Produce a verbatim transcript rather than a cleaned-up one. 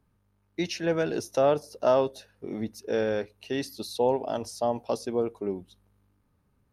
Each level starts out with a case to solve and some possible clues.